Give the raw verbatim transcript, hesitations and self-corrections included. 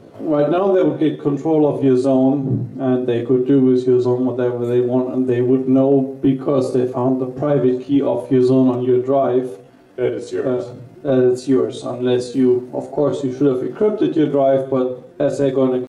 Right now they would get control of your zone, and they could do with your zone whatever they want, and they would know because they found the private key of your zone on your drive. That it's yours. Uh, that it's yours, unless you, of course, you should have encrypted your drive, but as they're going to